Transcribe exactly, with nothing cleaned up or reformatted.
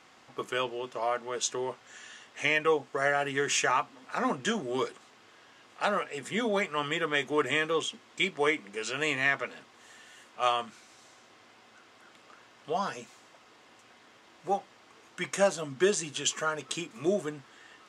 available at the hardware store. Handle right out of your shop. I don't do wood. I don't. If you're waiting on me to make wood handles, keep waiting, because it ain't happening. Um, why? Well, because I'm busy just trying to keep moving